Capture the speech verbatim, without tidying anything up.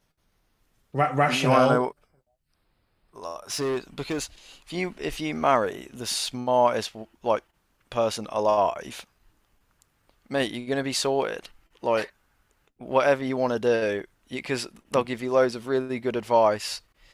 Ra rationale. Like, see, because if you if you marry the smartest like person alive, mate, you're gonna be sorted. Like whatever you want to do, because they'll give you loads of really good advice.